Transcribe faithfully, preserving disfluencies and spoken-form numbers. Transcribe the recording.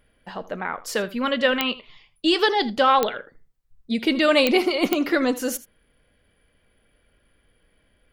help them out. So if you want to donate even a dollar, you can donate in increments of